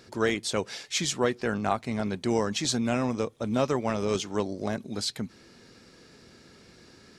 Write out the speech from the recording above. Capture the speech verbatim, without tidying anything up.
Great. So she's right there knocking on the door, and she's another, another one of those relentless competitors.